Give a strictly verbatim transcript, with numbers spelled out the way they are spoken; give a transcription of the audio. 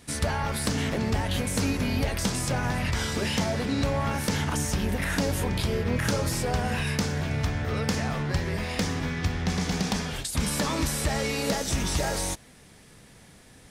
stops, and I can see the exit sign. We're headed north, I see the cliff, we're getting closer. Look out, baby. So don't say that you just